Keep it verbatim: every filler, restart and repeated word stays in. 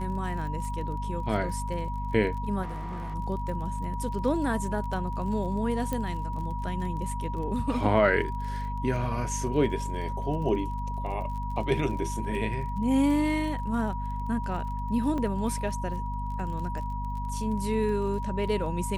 ねんまえなんですけど、記憶として、はいええ、今でもまだ残ってますね。ちょっとどんな味だったのかもう思い出せないのがもったいないんですけどはいいやーすごいですね。コウモリとか食べるんですね。ねえ、まあなんか日本でももしかしたらあのなんか珍獣食べれるお店